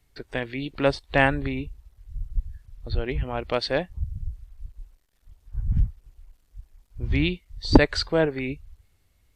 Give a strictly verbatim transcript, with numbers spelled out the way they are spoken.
सकते हैं v plus ten we, sorry हमारे पास है v सेक स्क्वायर v